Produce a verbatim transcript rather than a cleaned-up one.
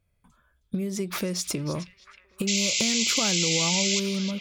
Music festival. Inge en cwalo woko wer